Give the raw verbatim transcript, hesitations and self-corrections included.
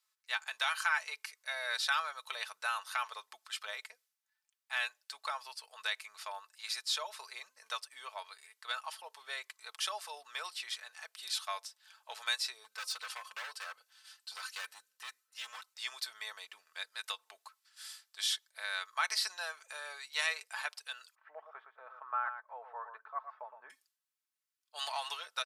Ja, en daar ga ik uh, samen met mijn collega Daan gaan we dat boek bespreken. En toen kwamen we tot de ontdekking van, hier zit zoveel in, in dat uur al. Ik ben afgelopen week, heb ik zoveel mailtjes en appjes gehad over mensen dat ze ervan genoten hebben. Toen dacht ik, ja, dit, dit, hier, moet, hier moeten we meer mee doen met, met dat boek. Dus, uh, maar het is een, uh, uh, jij hebt een vlog uh, gemaakt over de kracht van nu. Onder andere, dat,